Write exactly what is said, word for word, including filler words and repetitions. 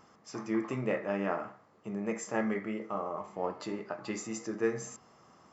so do you think that uh ya in the next time maybe uh for J J_C students